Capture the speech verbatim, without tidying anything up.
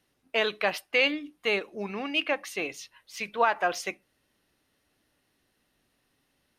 El castell té un únic accés, situat al sector sud-est de la nau.